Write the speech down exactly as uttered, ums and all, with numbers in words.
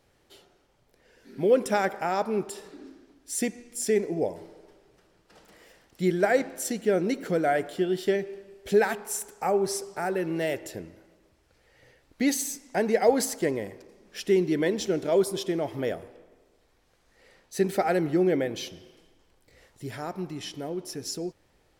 Montagabend, siebzehn Uhr. Die Leipziger Nikolaikirche platzt aus allen Nähten. Bis an die Ausgänge stehen die Menschen und draußen stehen noch mehr. Sind vor allem junge Menschen. Die haben die Schnauze so